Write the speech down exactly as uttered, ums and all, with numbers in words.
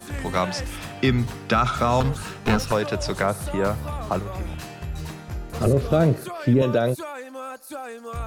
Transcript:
Programms im Dachraum. Der ist heute zu Gast hier. Hallo Timo. Hallo Frank, vielen Dank.